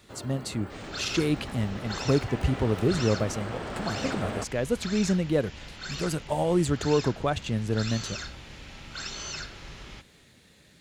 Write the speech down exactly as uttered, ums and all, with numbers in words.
It's meant to shake and, and quake the people of Israel by saying, well, come on, think about this, guys. Let's reason together. He throws out all these rhetorical questions that are meant to